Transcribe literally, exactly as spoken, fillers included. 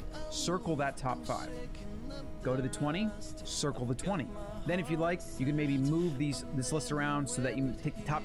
circle that top five. Go to the twenty, circle the twenty. Then if you like, you can maybe move these this list around so that you take the top